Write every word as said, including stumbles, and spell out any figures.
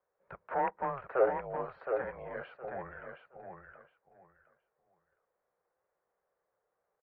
The purple train was ten years old.